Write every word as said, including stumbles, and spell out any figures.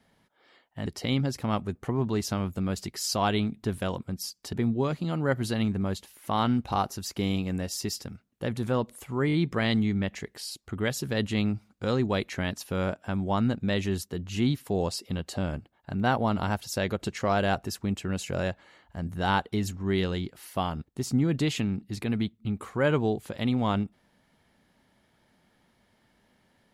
And the team has come up with probably some of the most exciting developments to be working on representing the most fun parts of skiing in their system. They've developed three brand new metrics: progressive edging, early weight transfer, and one that measures the G-force in a turn. And that one, I have to say, I got to try it out this winter in Australia, and that is really fun. This new addition is going to be incredible for anyone